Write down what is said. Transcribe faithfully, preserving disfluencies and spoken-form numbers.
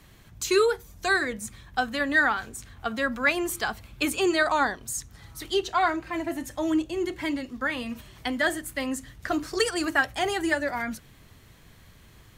Two-thirds of their neurons, of their brain stuff, is in their arms. So each arm kind of has its own independent brain and does its things completely without any of the other arms.